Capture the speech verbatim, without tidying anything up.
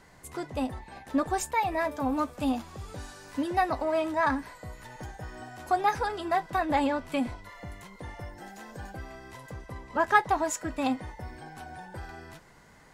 作って残したいなと思って、みんなの応援がこんな風になったんだよって分かってほしくて